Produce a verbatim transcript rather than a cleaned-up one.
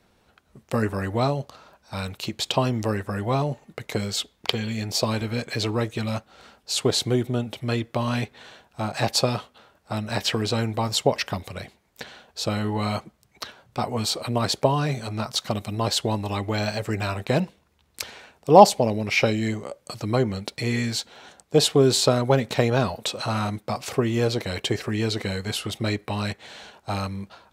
very, very well, and keeps time very, very well, because clearly inside of it is a regular Swiss movement made by uh, ETA, and ETA is owned by the Swatch company. So uh, that was a nice buy, and that's kind of a nice one that I wear every now and again. The last one I want to show you at the moment is, this was uh, when it came out um, about three years ago, two, three years ago. This was made by um,